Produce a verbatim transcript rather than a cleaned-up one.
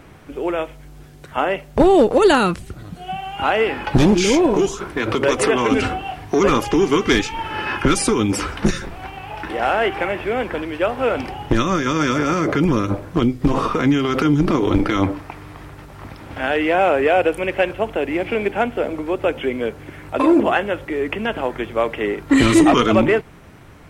Das ist Olaf. Hi. Oh, Olaf. Hi. Mensch, huch, er trippert zu laut. Olaf, du, wirklich? Hörst du uns? Ja, ich kann euch hören. Könnt ihr mich auch hören? Ja, ja, ja, ja, können wir. Und noch einige Leute im Hintergrund, ja. Ja, ja, ja, das ist meine kleine Tochter. Die hat schon getanzt am Geburtstagsjingle. Also oh. Vor allem, dass es kindertauglich war, okay. Ja, super. Aber, aber wer